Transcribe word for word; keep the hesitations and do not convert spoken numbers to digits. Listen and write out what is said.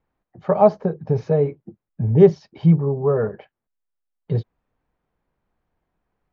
for us to, to say this Hebrew word